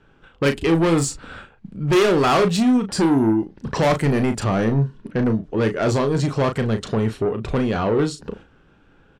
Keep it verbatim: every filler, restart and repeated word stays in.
Like, it was... They allowed you to clock in any time, and, like, as long as you clock in, like, twenty-four, twenty hours,